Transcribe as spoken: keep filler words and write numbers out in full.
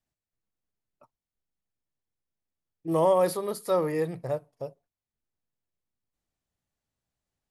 No, eso no está bien.